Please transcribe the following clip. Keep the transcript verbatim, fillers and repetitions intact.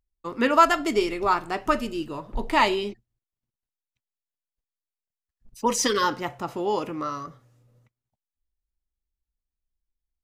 Me lo vado a vedere, guarda, e poi ti dico, ok? Forse è una piattaforma.